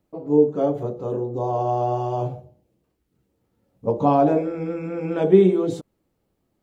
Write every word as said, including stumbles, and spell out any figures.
ربك فترضى. وقال النبي